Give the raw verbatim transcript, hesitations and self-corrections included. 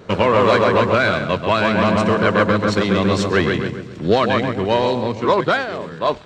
Before a regular band, the flying monster ever been seen on the screen. Warning to all motion. Slow down!